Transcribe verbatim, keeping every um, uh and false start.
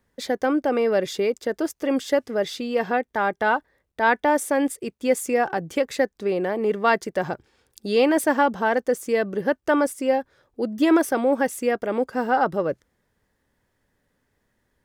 शतं तमे वर्षे चतुस्त्रिंशत् वर्षीयः टाटा, टाटा सन्स् इत्यस्य अध्यक्षत्वेन निर्वाचितः, येन सः भारतस्य बृहत्तमस्य उद्यमसमूहस्य प्रमुखः अभवत्।